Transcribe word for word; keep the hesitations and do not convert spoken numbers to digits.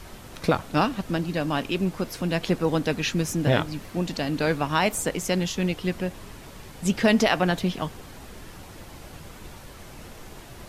Klar. Ja, hat man die da mal eben kurz von der Klippe runtergeschmissen. Da, ja. Sie wohnte da in Dölver Heights, da ist ja eine schöne Klippe. Sie könnte aber natürlich auch